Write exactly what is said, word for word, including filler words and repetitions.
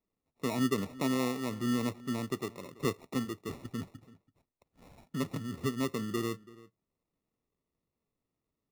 これ網戸の下の、まあ、微妙な隙間のところから手を突っ込んでいってですね、中に、中に入れる。